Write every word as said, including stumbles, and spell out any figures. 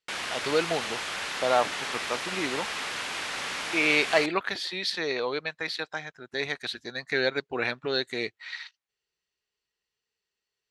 a todo el mundo para ofertar tu libro. Eh, ahí lo que sí se obviamente hay ciertas estrategias que se tienen que ver de, por ejemplo, de que